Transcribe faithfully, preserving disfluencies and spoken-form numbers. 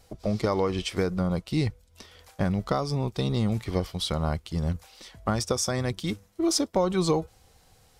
cupom que a loja estiver dando aqui, é, no caso não tem nenhum que vai funcionar aqui, né? Mas está saindo aqui e você pode usar o